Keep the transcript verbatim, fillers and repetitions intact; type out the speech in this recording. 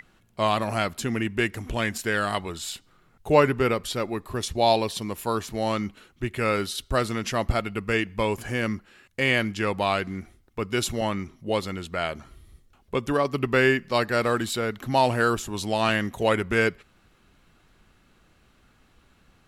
Uh, I don't have too many big complaints there. I was quite a bit upset with Chris Wallace on the first one because President Trump had to debate both him and Joe Biden, but this one wasn't as bad. But throughout the debate, like I'd already said, Kamala Harris was lying quite a bit.